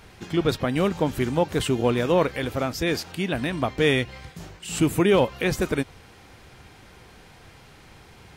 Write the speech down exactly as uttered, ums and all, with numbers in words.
El club español confirmó que su goleador, el francés Kylian Mbappé, sufrió este